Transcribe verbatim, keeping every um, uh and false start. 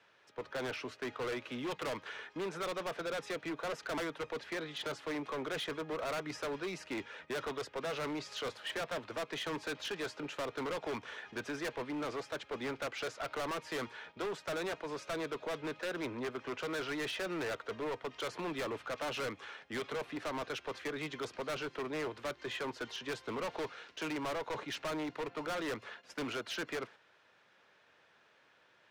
Spotkania szóstej kolejki jutro. Międzynarodowa Federacja Piłkarska ma jutro potwierdzić na swoim kongresie wybór Arabii Saudyjskiej jako gospodarza Mistrzostw Świata w dwa tysiące trzydziestym czwartym roku. Decyzja powinna zostać podjęta przez aklamację. Do ustalenia pozostanie dokładny termin, niewykluczone, że jesienny, jak to było podczas mundialu w Katarze. Jutro FIFA ma też potwierdzić gospodarzy turnieju w dwa tysiące trzydziestym roku, czyli Maroko, Hiszpanię i Portugalię, z tym, że trzy pierwsze